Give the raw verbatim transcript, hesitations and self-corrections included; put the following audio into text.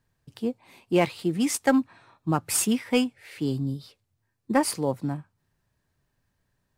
и архивистом Мапсихой Феней. Дословно.